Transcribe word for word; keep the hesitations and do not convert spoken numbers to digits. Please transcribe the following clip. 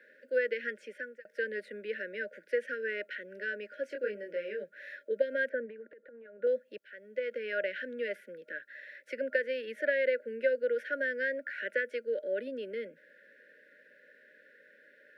에 대한 지상작전을 준비하며 국제사회의 반감이 커지고 있는데요. 오바마 전 미국 대통령도 이 반대 대열에 합류했습니다. 지금까지 이스라엘의 공격으로 사망한 가자지구 어린이는